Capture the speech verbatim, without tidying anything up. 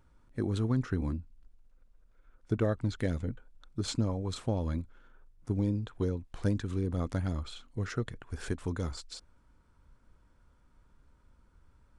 It was a wintry one. The darkness gathered, the snow was falling, the wind wailed plaintively about the house, or shook it with fitful gusts.